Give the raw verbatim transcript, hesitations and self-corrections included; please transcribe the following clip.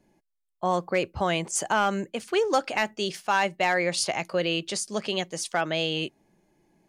All great points. Um, if we look at the five barriers to equity, just looking at this from a